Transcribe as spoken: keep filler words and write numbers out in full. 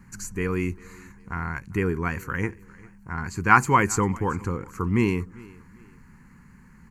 daily uh, daily life, right? Uh, so that's why it's so important to, for me